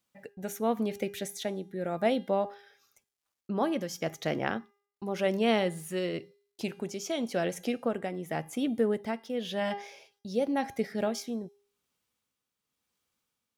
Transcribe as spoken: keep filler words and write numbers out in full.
dosłownie w tej przestrzeni biurowej, bo moje doświadczenia, może nie z kilkudziesięciu, ale z kilku organizacji, były takie, że jednak tych roślin